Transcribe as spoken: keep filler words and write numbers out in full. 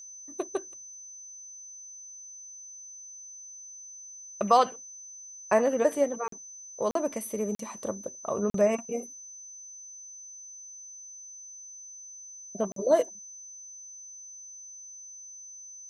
بقعد انا دلوقتي انا بعمل، والله بكسر يا بنتي وحياة ربنا اقول لهم بقى. طب والله